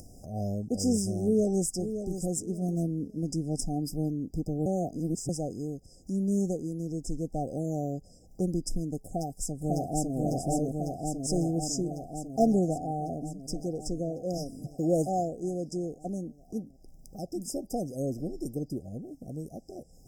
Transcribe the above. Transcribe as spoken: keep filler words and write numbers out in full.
Um, Which is uh, realistic, because even in medieval times when people were you know, at you, you knew that you needed to get that arrow in between the cracks of where the armor was, right? So you would shoot under the arm to get it to go in. Or you would do, I mean, it, I think sometimes arrows, wouldn't they go through armor? I mean, I thought...